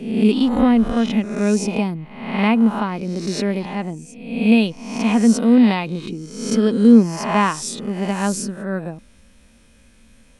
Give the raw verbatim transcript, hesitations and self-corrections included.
The equine portent rose again, magnified in the deserted heavens, nay, to heaven's own magnitude, till it looms vast over the house of Urgo.